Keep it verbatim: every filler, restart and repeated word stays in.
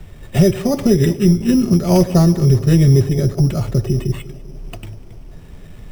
Er hält Vorträge im In- und Ausland und ist regelmäßig als Gutachter tätig.